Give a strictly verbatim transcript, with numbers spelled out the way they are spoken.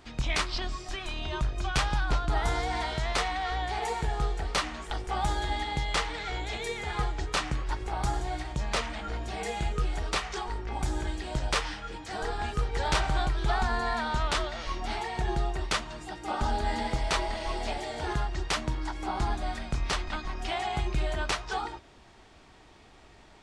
Can't you see I'm falling? Head over heels, I'm falling. Head over heels, I'm falling. And I can't get up, don't wanna get up because, because of love. Head over heels, I'm falling. Head over heels, I'm falling. I can't get up, don't.